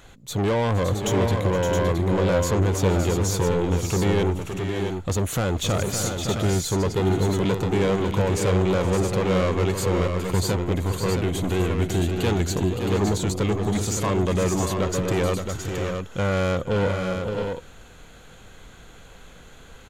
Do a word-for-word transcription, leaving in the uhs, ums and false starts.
som jag har hört, som jag tycker var, när man läser om Hells Angels, så förstår det är en, alltså en franchise. Så att du, som att en, om du vill etablera en lokal seven eleven och tar det över liksom ett koncept, men det är fortfarande du som driver butiken liksom. Då måste du ställa upp på vissa standarder, du måste bli accepterad. Uh, och, och